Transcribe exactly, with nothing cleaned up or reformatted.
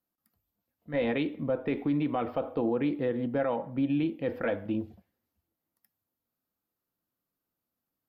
Mary batté quindi i malfattori e liberò Billy e Freddie.